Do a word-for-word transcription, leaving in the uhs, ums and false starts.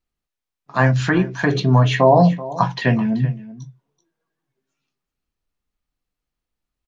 I'm free pretty much all afternoon.